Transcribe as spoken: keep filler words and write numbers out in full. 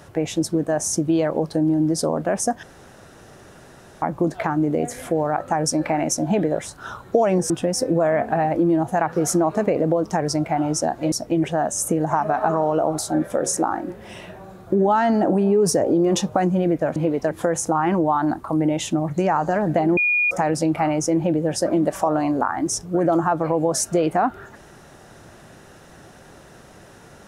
Patients with uh, severe autoimmune disorders are good candidates for uh, tyrosine kinase inhibitors, or in countries where uh, immunotherapy is not available, tyrosine kinase inhibitors still have a, a role also in first line. When we use uh, immune checkpoint inhibitor, inhibitor first line, one combination or the other, then we use tyrosine kinase inhibitors in the following lines. We don't have robust data